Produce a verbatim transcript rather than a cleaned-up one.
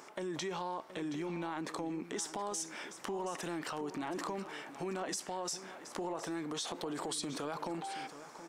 الجهة اليمنى عندكم اسباس بور لا ترانك، خاوتنا عندكم هنا اسباس بور لا ترانك باش تحطوا لي كوستيم تاعكم.